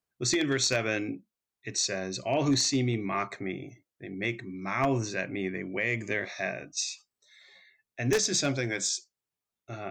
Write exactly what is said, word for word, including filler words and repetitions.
We'll see in verse seven, it says, all who see me mock me. They make mouths at me. They wag their heads. And this is something that's uh,